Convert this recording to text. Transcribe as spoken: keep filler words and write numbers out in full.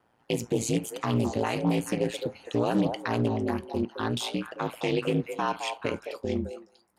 Es besitzt eine gleichmäßige Struktur mit einem nach dem Anschnitt auffälligen Farbspektrum.